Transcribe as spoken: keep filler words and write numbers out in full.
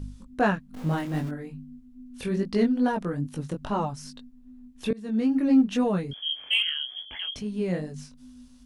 Back, my memory, through the dim labyrinth of the past, through the mingling joys of years.